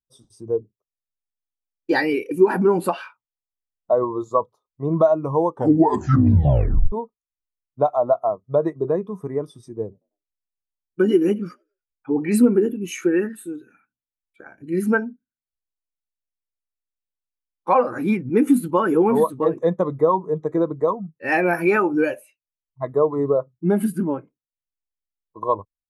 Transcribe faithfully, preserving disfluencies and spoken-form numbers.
سوسيداد. يعني في واحد منهم صح. ايوه بالظبط. مين بقى اللي هو كان هو أكيد. لا لا بادئ بدايته في ريال سوسيداد. بادئ بدايته هو جريزمان، بدايته مش في ريال سوسيداد. جريزمان قرر اكيد ممفيس ديباي. هو ممفيس ديباي. انت بتجاوب، انت كده بتجاوب. انا هجاوب دلوقتي. هتجاوب ايه بقى؟ ممفيس ديباي. غلط.